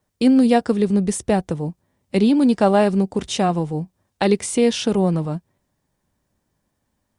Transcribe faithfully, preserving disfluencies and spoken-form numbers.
Инну Яковлевну Беспятову, Риму Николаевну Курчавову, Алексея Широнова,